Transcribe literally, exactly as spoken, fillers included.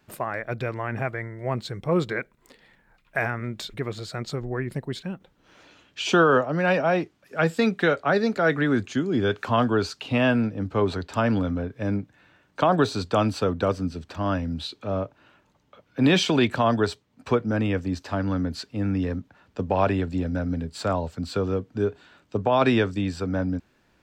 a deadline having once imposed it, and give us a sense of where you think we stand. Sure. I mean, I I, I think uh, I think I agree with Julie that Congress can impose a time limit, and Congress has done so dozens of times. Uh, initially, Congress put many of these time limits in the the body of the amendment itself, and so the the, the body of these amendments